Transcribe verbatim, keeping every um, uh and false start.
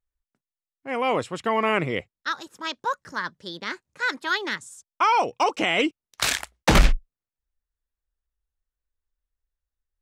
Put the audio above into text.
Hey, Lois, what's going on here? Oh, it's my book club, Peter. Come, join us. Oh, okay.